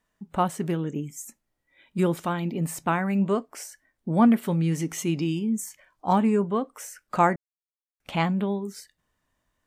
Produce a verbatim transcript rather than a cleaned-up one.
possibilities. You'll find inspiring books, wonderful music C Ds, audiobooks, card, candles,